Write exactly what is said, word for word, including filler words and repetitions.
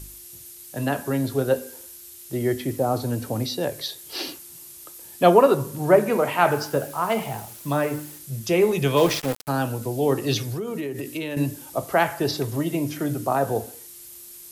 And that brings with it the year two thousand twenty-six. Now, one of the regular habits that I have, my daily devotional time with the Lord, is rooted in a practice of reading through the Bible